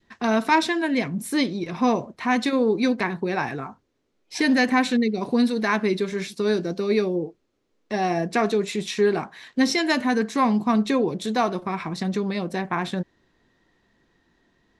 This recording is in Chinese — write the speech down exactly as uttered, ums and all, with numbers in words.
呃，发生了两次以后，他就又改回来了。现在他是那个荤素搭配，就是所有的都又呃照旧去吃了。那现在他的状况，就我知道的话，好像就没有再发生。